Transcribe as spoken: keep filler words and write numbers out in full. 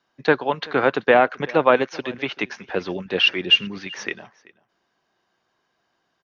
Hintergrund gehörte Berg mittlerweile zu den wichtigsten Personen der schwedischen Musikszene.